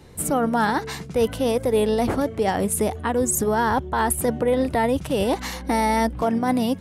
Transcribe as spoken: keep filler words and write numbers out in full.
শৰ্মা তেখেত ৰিয়েল লাইফত বিয়া হৈছে আৰু যোৱা পাঁচ এপ্ৰিল তাৰিখে কণমানিক